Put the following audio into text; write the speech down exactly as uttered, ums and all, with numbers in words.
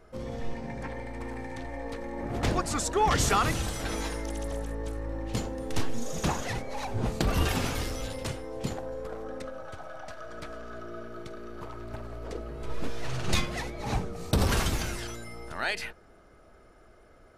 What's the score, Sonic? All right.